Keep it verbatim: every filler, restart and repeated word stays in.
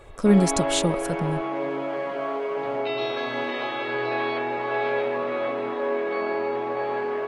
Clorinda stopped short suddenly.